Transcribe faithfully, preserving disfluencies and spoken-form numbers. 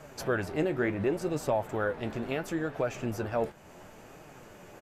Expert is integrated into the software and can answer your questions and help